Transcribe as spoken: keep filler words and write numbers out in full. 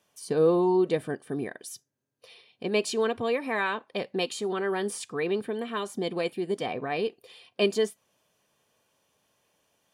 So different from yours. It makes you want to pull your hair out. It makes you want to run screaming from the house midway through the day, right? And just